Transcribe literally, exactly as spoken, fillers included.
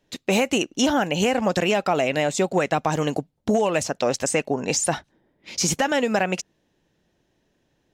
heti ihan hermot riekaleina, jos joku ei tapahdu niin kuin puolessa toista sekunnissa. Siis tämän ymmärrän, miksi